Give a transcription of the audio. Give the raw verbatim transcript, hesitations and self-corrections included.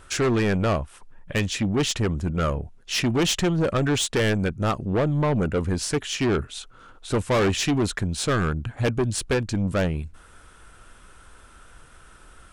surely enough, and she wished him to know. She wished him to understand that not one moment of his six years, so far as she was concerned, had been spent in vain.